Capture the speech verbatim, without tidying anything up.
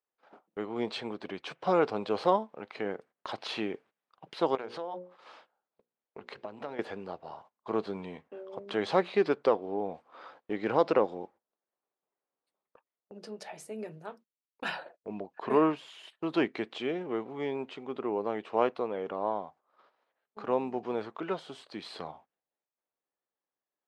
외국인 친구들이 추파를 던져서 이렇게 같이 합석을 해서 이렇게 만나게 됐나 봐. 그러더니 갑자기 음. 사귀게 됐다고 얘기를 하더라고. 엄청 잘생겼나? 어 뭐 그럴 수도 있겠지. 외국인 친구들을 워낙에 좋아했던 애라 그런 음. 부분에서 끌렸을 수도 있어.